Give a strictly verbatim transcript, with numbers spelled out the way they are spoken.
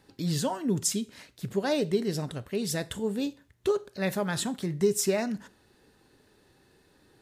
Ils ont un outil qui pourrait aider les entreprises à trouver toute l'information qu'ils détiennent